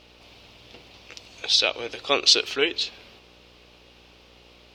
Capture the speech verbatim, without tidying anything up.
Start with the concert flute.